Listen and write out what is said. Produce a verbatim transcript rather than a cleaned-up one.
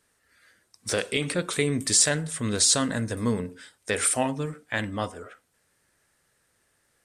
The Inca claimed descent from the sun and the moon, their father and mother.